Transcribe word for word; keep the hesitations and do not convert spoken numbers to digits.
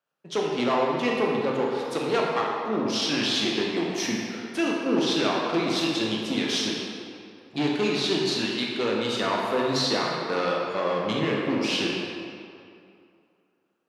重题啦，我们今天重点叫做怎么样把故事写得有趣。这个故事啊，可以是指你自己的事，也可以是指一个你想要分享的呃名人故事。